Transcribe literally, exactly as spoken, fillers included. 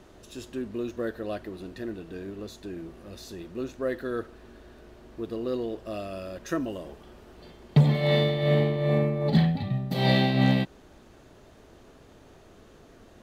Let's just do Blues Breaker like it was intended to do. Let's do, let's see, Blues Breaker with a little uh, tremolo.